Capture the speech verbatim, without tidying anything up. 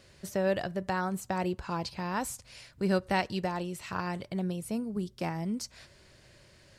episode of the Balanced Baddie podcast. We hope that you baddies had an amazing weekend.